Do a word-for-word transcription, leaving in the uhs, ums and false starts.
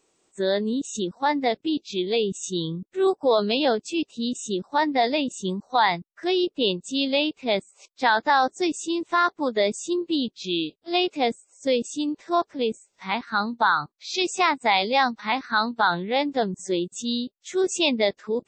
择你喜欢的壁纸类型。如果没有具体喜欢的类型换，可以点击 Latest， 找到最新发布的新壁纸。Latest 最新 Top List 排行榜是下载量排行榜 Random 随机出现的图